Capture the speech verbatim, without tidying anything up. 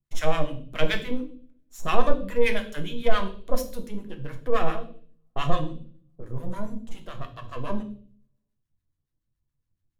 तेषां प्रगतिं सामग्रेण तदीयां प्रस्तुतिं च दृष्ट्वा अहं रोमाञ्चितः अभवम्।